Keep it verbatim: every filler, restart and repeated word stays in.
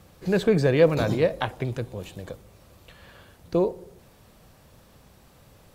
ने इसको एक जरिया बना लिया है एक्टिंग तक पहुंचने का। तो